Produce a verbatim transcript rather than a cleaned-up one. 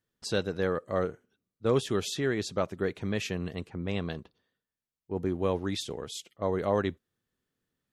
said that there are those who are serious about the Great Commission and commandment will be well resourced. Are we already